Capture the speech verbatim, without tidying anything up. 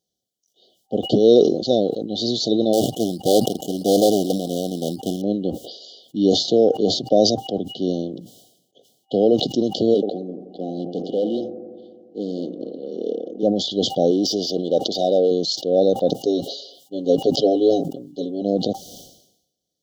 Porque, o sea, no sé si usted alguna vez se ha preguntado por qué el dólar es la moneda dominante del mundo. Y esto, esto pasa porque todo lo que tiene que ver con, con el petróleo, eh, digamos, los países, Emiratos Árabes, toda la parte donde hay petróleo, de alguna u otra